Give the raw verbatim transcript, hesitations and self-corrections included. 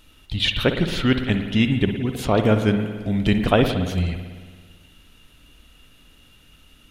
Die Strecke führt entgegen dem Uhrzeigersinn um den Greifensee.